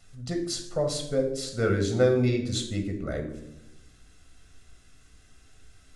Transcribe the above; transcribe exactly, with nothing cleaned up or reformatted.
Dick's prospects there is no need to speak at length.